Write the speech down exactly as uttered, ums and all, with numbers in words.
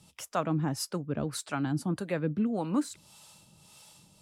av de här stora ostronen som tog över blåmus.